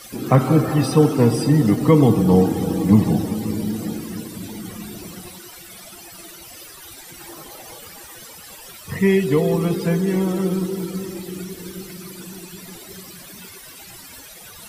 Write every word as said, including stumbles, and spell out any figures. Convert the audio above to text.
accomplissant ainsi le commandement nouveau. Prions le Seigneur.